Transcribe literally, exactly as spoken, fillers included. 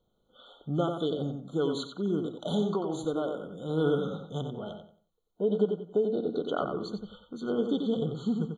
Nothing those weird angles that I... Uh, anyway. They did a good, they did a good job. It was, it was a very good game.